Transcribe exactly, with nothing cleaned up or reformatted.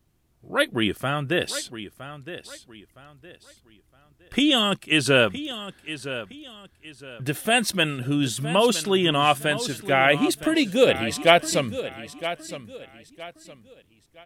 Right where you found this. Right where you found this. Right where you found this. Pionk is a Pionk is a is a defenseman who's defenseman mostly an who's offensive guy. An He's pretty good. He's got some. He's got some. He's got some.